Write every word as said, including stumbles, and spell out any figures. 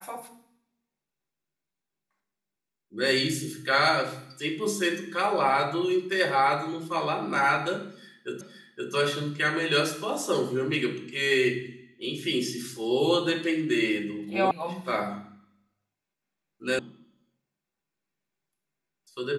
É isso, ficar cem por cento calado, enterrado, não falar nada. Eu, eu tô achando que é a melhor situação, viu, amiga? Porque, enfim, se for depender do Eu, mundo, tá, né? Se for